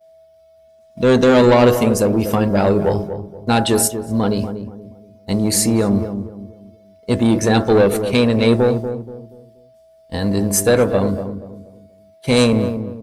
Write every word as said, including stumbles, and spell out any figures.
There, there are a lot of things that we find valuable, not just money. And you see um, in the example of Cain and Abel, and instead of um, Cain